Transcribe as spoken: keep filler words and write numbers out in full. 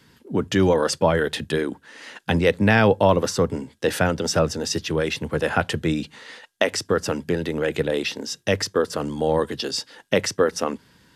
would do or aspire to do. And yet now, all of a sudden, they found themselves in a situation where they had to be experts on building regulations, experts on mortgages, experts on